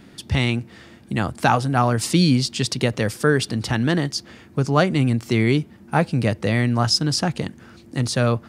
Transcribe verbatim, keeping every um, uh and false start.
paying, you know, one thousand dollar fees just to get there first in ten minutes. With Lightning, in theory, I can get there in less than a second. And so